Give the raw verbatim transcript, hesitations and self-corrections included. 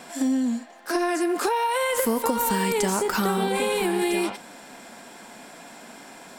Vocal Fy dot com